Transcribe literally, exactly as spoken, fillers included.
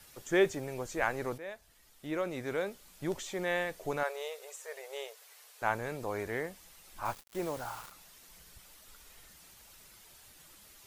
죄 짓는 것이 아니로되 이런 이들은 육신의 고난이 있으리니 나는 너희를 아끼노라.